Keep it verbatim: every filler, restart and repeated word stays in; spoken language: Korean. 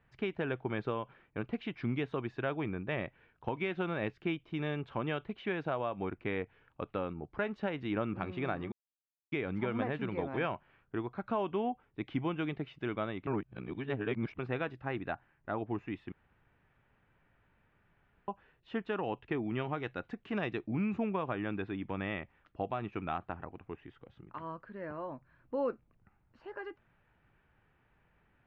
에스케이텔레콤에서 이런 택시 중개 서비스를 하고 있는데 거기에서는 에스케이티는 전혀 택시 회사와 뭐 이렇게 어떤 뭐 프랜차이즈 이런 방식은 음. 아니고 연결만 해주는 중개만. 거고요. 그리고 카카오도 이제 기본적인 택시들과는 이렇게 세 가지 타입이다라고 볼 수 있습니다. 실제로 어떻게 운영하겠다. 특히나 이제 운송과 관련돼서 이번에 법안이 좀 나왔다라고도 볼 수 있을 것 같습니다. 아, 그래요. 뭐 세 가지